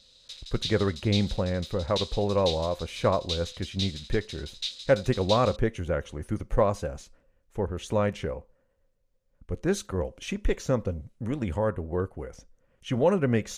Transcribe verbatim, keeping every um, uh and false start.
Put together a game plan for how to pull it all off, a shot list, because she needed pictures. Had to take a lot of pictures, actually, through the process for her slideshow. But this girl, she picked something really hard to work with. She wanted to make